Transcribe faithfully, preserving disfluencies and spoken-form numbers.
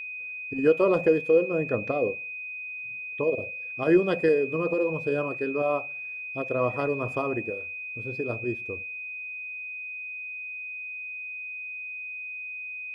Y yo todas las que he visto de él me han encantado, todas. Hay una que, no me acuerdo cómo se llama, que él va a trabajar a una fábrica, no sé si la has visto.